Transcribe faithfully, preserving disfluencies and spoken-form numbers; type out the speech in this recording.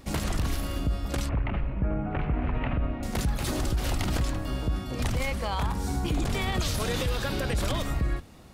痛えか？痛えの。これで分かったでしょ。